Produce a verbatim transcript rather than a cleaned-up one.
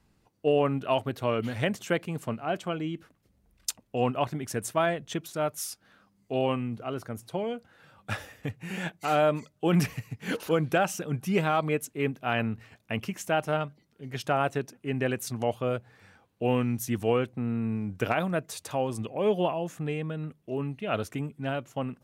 Und auch mit tollem Handtracking von Ultraleap und auch dem X R zwei Chipsatz und alles ganz toll. ähm, und, und, das, und die haben jetzt eben ein, ein Kickstarter gestartet in der letzten Woche und sie wollten dreihunderttausend Euro aufnehmen und ja, das ging innerhalb von